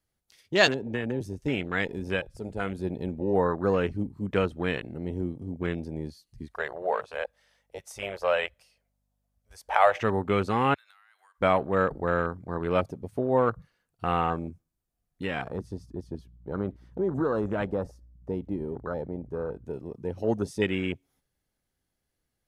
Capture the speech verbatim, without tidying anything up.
Yeah, and then there's the theme, right? Is that sometimes in, in war, really, who who does win? I mean, who who wins in these these great wars? It it seems like this power struggle goes on, and we're about where where where we left it before. Um, yeah, it's just it's just. I mean, I mean, really, I guess they do, right? I mean, the the they hold the city.